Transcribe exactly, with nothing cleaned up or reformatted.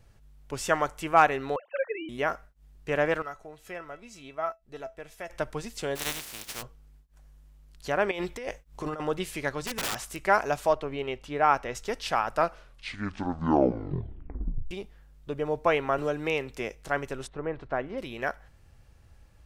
possiamo attivare il modo della griglia per avere una conferma visiva della perfetta posizione dell'edificio. Chiaramente, con una modifica così drastica, la foto viene tirata e schiacciata, ci ritroviamo. Dobbiamo poi manualmente, tramite lo strumento taglierina,